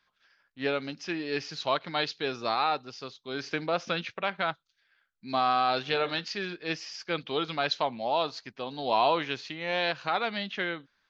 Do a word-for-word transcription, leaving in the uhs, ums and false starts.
Geralmente esse rock mais pesado, essas coisas, tem bastante pra cá. Mas geralmente esses, esses cantores mais famosos que estão no auge, assim, é raramente.